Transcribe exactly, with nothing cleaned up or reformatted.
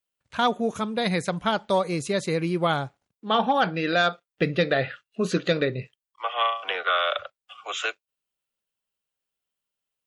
ท้าวคูคำได้ให้สัมภาษณ์ต่อเอเชียเสรีว่ามาฮอดนี่ล่ะเป็นจังได๋รู้สึกจังได๋นี่มาฮอดนี่ก็รู้สึก